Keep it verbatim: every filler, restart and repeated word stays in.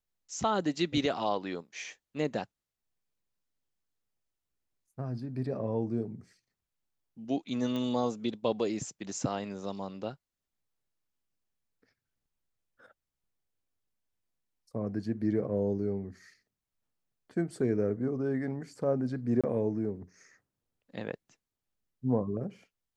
Sadece biri ağlıyormuş. Neden? Sadece biri ağlıyormuş. Bu inanılmaz bir baba esprisi aynı zamanda. Sadece biri ağlıyormuş. Tüm sayılar bir odaya girmiş. Sadece biri ağlıyormuş. Evet. Kim ağlar?